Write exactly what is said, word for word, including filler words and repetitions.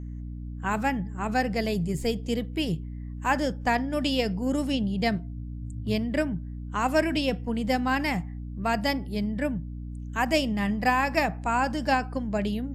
அவன் அவர்களை திசை திருப்பி, அது தன்னுடைய குருவின் இடம் என்றும் அவருடைய புனிதமான வதன் என்றும் அதை நன்றாக பாதுகாக்கும்படியும்